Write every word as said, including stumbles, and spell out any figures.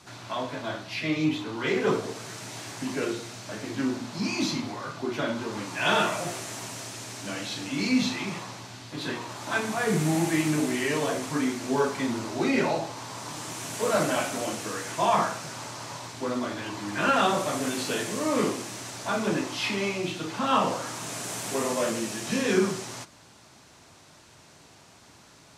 How can I change the rate of work? Because I can do easy work, which I'm doing now, nice and easy. I say, I'm, I'm moving the wheel, I'm putting work into the wheel, but I'm not going very hard. What am I going to do now? I'm going to say, ooh, I'm going to change the power. What do I need to do?